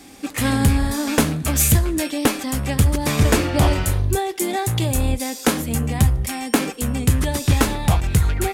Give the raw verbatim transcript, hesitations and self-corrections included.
어서 내게 다가와 baby 뭘 그렇게 자꾸 생각하고 있는 거야.